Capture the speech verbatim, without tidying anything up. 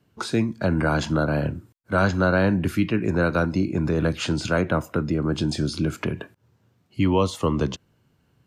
Singh and Raj Narayan. Raj Narayan defeated Indira Gandhi in the elections right after the emergency was lifted. He was from the